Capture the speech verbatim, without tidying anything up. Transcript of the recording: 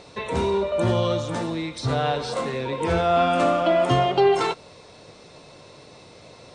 του κόσμου η ξαστεριά.